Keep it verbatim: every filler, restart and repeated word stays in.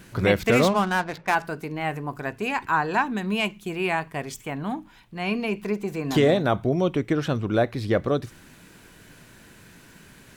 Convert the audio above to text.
με τρεις μονάδες κάτω τη Νέα Δημοκρατία, αλλά με μια κυρία Καριστιανού να είναι η τρίτη δύναμη. Και να πούμε ότι ο κύριος Ανδρουλάκης για πρώτη